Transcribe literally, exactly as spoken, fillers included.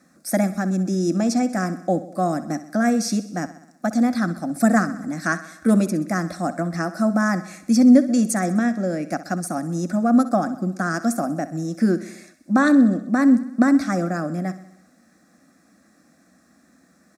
แสดงความยินดีไม่ใช่การโอบกอดแบบใกล้ชิดแบบวัฒนธรรมของฝรั่งนะคะรวมไปถึงการถอดรองเท้าเข้าบ้านดิฉันนึกดีใจมากเลยกับคำสอนนี้เพราะว่าเมื่อก่อนคุณตาก็สอนแบบนี้คือบ้านบ้านบ้านไทยเราเนี่ยนะ